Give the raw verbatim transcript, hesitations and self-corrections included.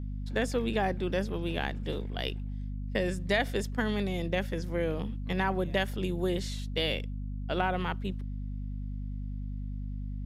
That's what we gotta do. That's what we gotta do. Like, because death is permanent and death is real. And I would definitely wish that a lot of my people